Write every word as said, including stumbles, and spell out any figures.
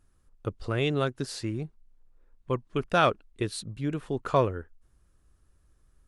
a plain like the sea, but without its beautiful color.